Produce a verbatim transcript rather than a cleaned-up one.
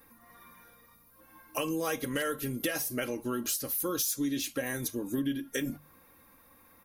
Unlike American death metal groups, the first Swedish bands were rooted in